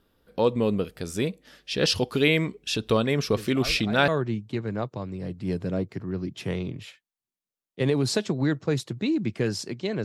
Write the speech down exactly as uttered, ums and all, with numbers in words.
מאוד מאוד מרכזי, שיש חוקרים שטוענים שהוא אפילו שינה. I already given up on the idea that I could really change. And it was such a weird place to be because again